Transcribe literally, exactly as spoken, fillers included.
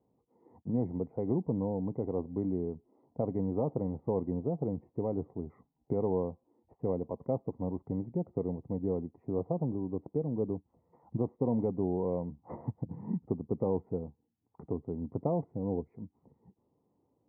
Не очень большая группа, но мы как раз были организаторами, соорганизаторами фестиваля «Слышь», первого фестиваля подкастов на русском языке, который вот мы делали в две тысячи двадцатом году, в две тысячи двадцать первом году. В две тысячи двадцать втором году э, кто-то пытался, кто-то не пытался, ну, в общем,